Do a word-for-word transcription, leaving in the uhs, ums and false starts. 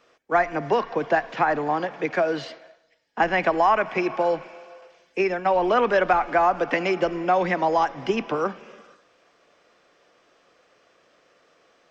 writing a book with that title on it, because I think a lot of people either know a little bit about God, but they need to know him a lot deeper.